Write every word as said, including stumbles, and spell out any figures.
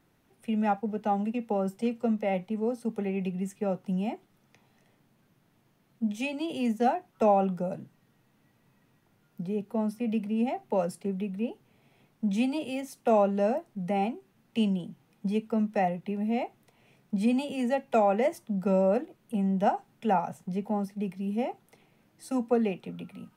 फिर मैं आपको बताऊंगी कि पॉजिटिव, कंपैरेटिव और सुपरलेटिव डिग्रीज क्या होती हैं। जिनी इज़ अ टॉल गर्ल, ये कौन सी डिग्री है? Positive degree. Jini is taller than टिनी, ये कंपैरेटिव है। जिनी is a tallest girl in the class, ये कौन सी डिग्री है? Superlative degree.